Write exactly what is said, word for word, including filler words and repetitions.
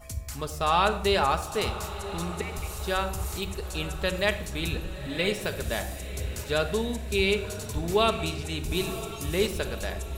मिसाल दे आस्ते तुं'दे चा इक इंटरनेट बिल लेई सकदा ऐ, जदूं के दूआ बिजली बिल लेई सकदा ऐ।